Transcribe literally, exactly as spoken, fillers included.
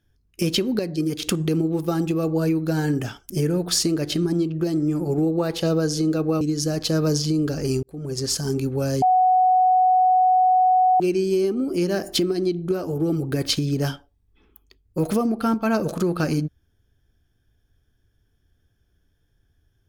Ekibuga Jinja kitudde mu buvanjuba bwa Uganda era okusinga kimanyiddwa nnyo olw'obwakyabazinga bwabiriza akyabazinga enkumu ezisangibwayo. Ngeri y'emu era kimanyiddwa olw'omugakiira. Okuva mu Kampala okutuuka e